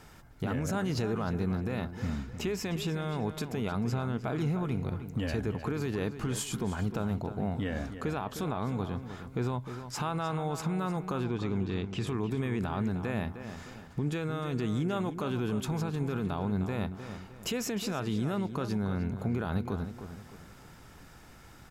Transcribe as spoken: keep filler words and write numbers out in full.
양산이 제대로 안 됐는데 음. 티에스엠씨는 어쨌든 양산을 빨리 해버린 거예요. 예. 제대로. 그래서 이제 애플 수주도 많이 따낸 거고 예. 그래서 앞서 나간 거죠. 그래서 사 나노, 삼 나노까지도 지금 이제 기술 로드맵이 나왔는데 문제는 이제 이 나노까지도 좀 청사진들은 나오는데 티에스엠씨는 아직 이 나노까지는 공개를 안 했거든.